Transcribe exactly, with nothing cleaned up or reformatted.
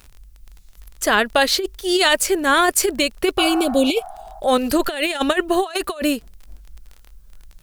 চারপাশে কি আছে না আছে দেখতে পাই না বলে অন্ধকারে আমার ভয় করে।